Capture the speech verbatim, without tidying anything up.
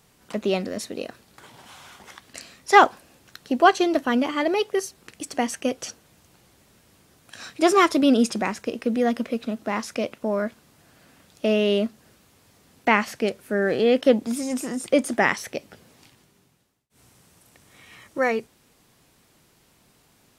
at the end of this video. So, keep watching to find out how to make this Easter basket. It doesn't have to be an Easter basket. It could be like a picnic basket or a basket for, it could, it's, it's, it's a basket. Right.